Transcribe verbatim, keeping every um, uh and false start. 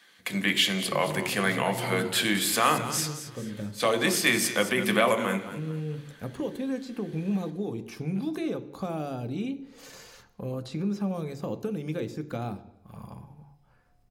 convictions of the killing of her two sons. So this is a big development. 음, 앞으로 어떻게 될지도 궁금하고 이 중국의 역할이 어, 지금 상황에서 어떤 의미가 있을까? 어,